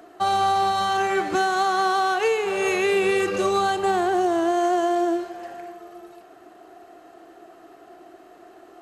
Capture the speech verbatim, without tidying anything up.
بعيد وانا